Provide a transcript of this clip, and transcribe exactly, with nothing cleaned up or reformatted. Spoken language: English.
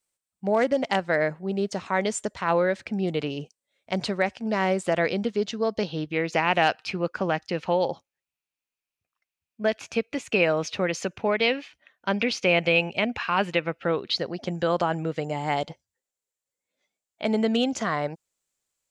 More than ever, we need to harness the power of community and to recognize that our individual behaviors add up to a collective whole. Let's tip the scales toward a supportive, understanding, and positive approach that we can build on moving ahead. And in the meantime,